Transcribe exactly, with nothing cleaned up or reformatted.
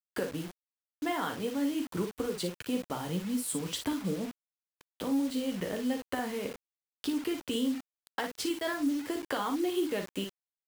کبھی میں آنے والے گروپ پروجیکٹ کے بارے میں سوچتا ہوں تو مجھے ڈر لگتا ہے کیونکہ ٹیم اچھی طرح مل کر کام نہیں کرتی